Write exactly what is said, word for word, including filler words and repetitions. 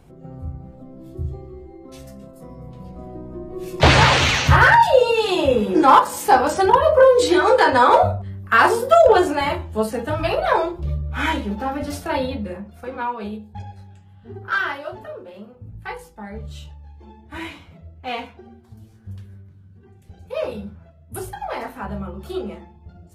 Ai! Nossa, você não olha pra onde anda, não? As duas, né? Você também não. Ai, eu tava distraída. Foi mal aí. Ah, eu também. Faz parte. Ai, é. Ei, você não é a fada maluquinha?